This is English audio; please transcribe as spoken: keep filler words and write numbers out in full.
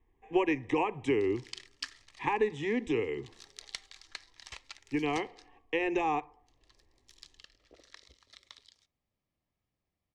What did God do? How did you do? You know, and uh,